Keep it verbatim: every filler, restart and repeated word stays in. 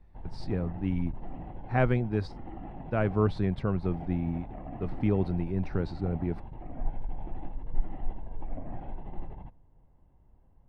it's, you know, the having this diversity in terms of the the fields and the interests is going to be of